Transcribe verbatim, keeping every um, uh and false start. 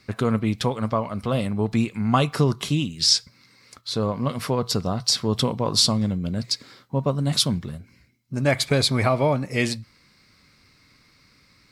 going to be talking about and playing will be Michael Keys. So I'm looking forward to that. We'll talk about the song in a minute. What about the next one, Blaine? The next person we have on is